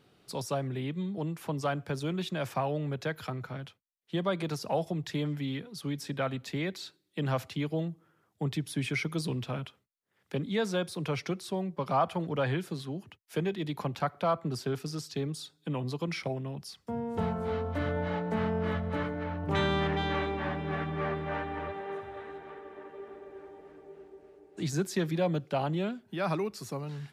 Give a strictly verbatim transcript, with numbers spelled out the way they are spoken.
aus seinem Leben und von seinen persönlichen Erfahrungen mit der Krankheit. Hierbei geht es auch um Themen wie Suizidalität, Inhaftierung und die psychische Gesundheit. Wenn ihr selbst Unterstützung, Beratung oder Hilfe sucht, findet ihr die Kontaktdaten des Hilfesystems in unseren Shownotes. Ich sitze hier wieder mit Daniel. Ja, hallo zusammen.